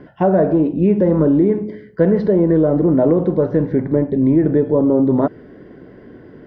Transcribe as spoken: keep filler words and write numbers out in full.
ಹಾಗಾಗಿ ಈ ಟೈಮಲ್ಲಿ ಕನಿಷ್ಠ ಏನಿಲ್ಲ ಅಂದರೂ ನಲವತ್ತು ಪರ್ಸೆಂಟ್ ಫಿಟ್ಮೆಂಟ್ ನೀಡಬೇಕು ಅನ್ನೋ ಒಂದು